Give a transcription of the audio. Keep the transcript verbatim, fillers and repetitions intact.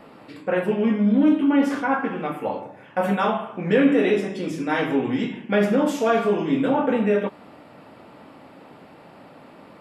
para evoluir muito mais rápido na flauta. Afinal, o meu interesse é te ensinar a evoluir, mas não só evoluir, não aprender a tocar